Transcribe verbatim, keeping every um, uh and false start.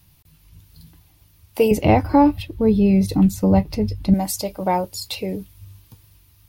These aircraft were used on selected domestic routes too.